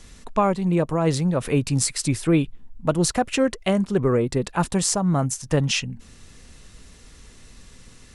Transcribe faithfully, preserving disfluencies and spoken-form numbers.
part in the uprising of eighteen sixty-three, but was captured and liberated after some months' detention.